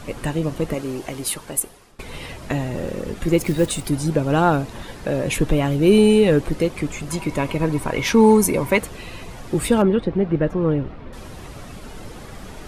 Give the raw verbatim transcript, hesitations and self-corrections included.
t'arrives en fait à les, à les surpasser. Euh, peut-être que toi tu te dis bah voilà euh, je peux pas y arriver, euh, peut-être que tu te dis que t'es incapable de faire les choses, et en fait au fur et à mesure tu vas te mettre des bâtons dans les roues.